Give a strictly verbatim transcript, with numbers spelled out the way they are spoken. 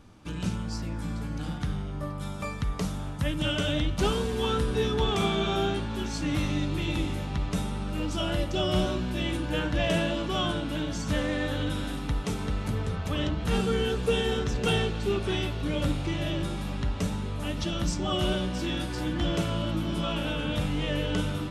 And I don't want the world to see me, 'cause I don't think that they'll understand. When everything's meant to be broken, I just want you to know who I am.